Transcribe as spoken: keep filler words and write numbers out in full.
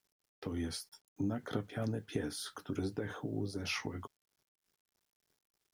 To jest nakrapiany pies, który zdechł zeszłego